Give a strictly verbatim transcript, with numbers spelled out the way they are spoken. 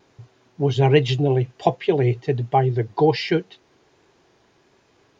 Was originally populated by the Goshute.